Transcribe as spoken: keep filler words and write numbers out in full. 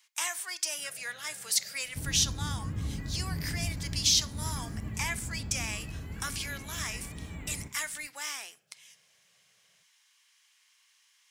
Every day of your life was created for shalom. You were created to be shalom every day of your life in every way.